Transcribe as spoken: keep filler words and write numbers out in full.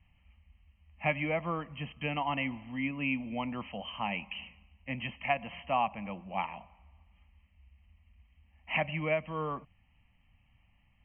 Have you ever just been on a really wonderful hike and just had to stop and go, wow? Have you ever